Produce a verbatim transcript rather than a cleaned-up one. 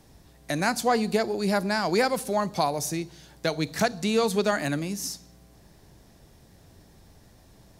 And that's why you get what we have now. We have a foreign policy that we cut deals with our enemies.